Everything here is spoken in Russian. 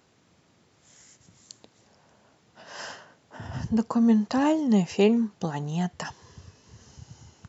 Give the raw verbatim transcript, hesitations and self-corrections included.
документальный фильм планета